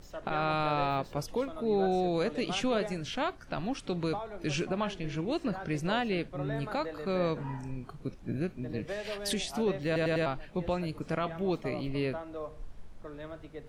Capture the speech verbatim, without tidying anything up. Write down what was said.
а, поскольку это еще один шаг к тому, чтобы домашних животных признали не как существо для выполнения какой-то работы или